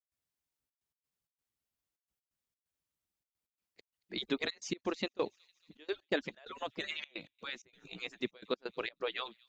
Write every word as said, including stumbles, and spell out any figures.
¿Y tú crees cien por ciento? Yo digo que al final uno cree pues en en ese tipo de cosas. Por ejemplo, yo